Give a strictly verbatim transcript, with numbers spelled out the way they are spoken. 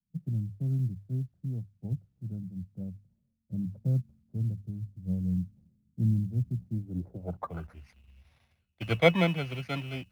often ensuring the safety of both students and staff, and curb gender-based violence in universities and private colleges. The department has recently